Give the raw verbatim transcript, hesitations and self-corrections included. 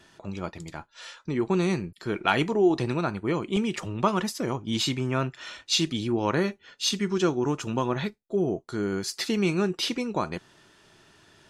공개가 됩니다. 근데 요거는 그 라이브로 되는 건 아니고요. 이미 종방을 했어요. 이십이 년 십이월에 십이 부작으로 종방을 했고, 그 스트리밍은 티빙과 넷